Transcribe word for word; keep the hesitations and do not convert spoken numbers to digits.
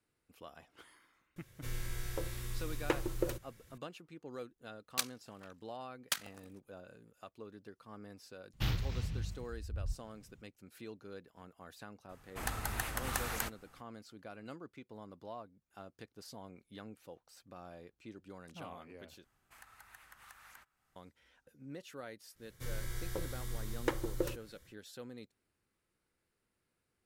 fly. So we got a, a bunch of people wrote uh, comments on our blog and uh, uploaded their comments, uh, told us their stories about songs that make them feel good on our SoundCloud page. I want to go to one of the comments. We got a number of people on the blog uh, picked the song Young Folks by Peter, Bjorn, and John, oh, yeah. which is song. Mitch writes that uh, thinking about why Young Folks shows up here so many